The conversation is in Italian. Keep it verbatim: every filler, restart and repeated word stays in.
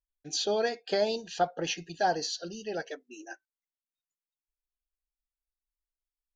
L'ascensore Kane fa precipitare e salire la cabina.